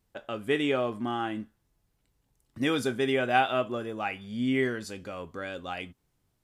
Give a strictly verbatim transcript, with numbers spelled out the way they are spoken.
a video of mine. It was a video that I uploaded like years ago, bro. Like